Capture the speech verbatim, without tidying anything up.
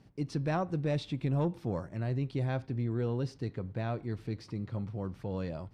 it's about the best you can hope for. And I think you have to be realistic about your fixed income portfolio.